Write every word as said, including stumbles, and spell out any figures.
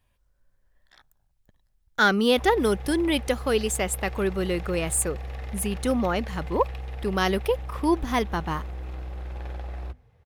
আমি এটা নতুন নৃত্য শৈলী চেষ্টা কৰিবলৈ গৈ আছোঁ যিটো মই ভাবো তোমালোকে খুব ভাল পাবা।